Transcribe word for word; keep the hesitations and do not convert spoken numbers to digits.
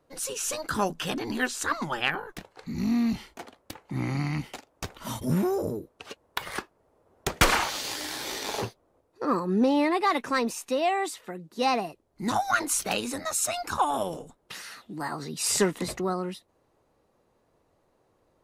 See Sinkhole Kid in here somewhere. Mm. Mm. Ooh. Oh, man, I gotta climb stairs? Forget it. No one stays in the sinkhole. Lousy surface dwellers.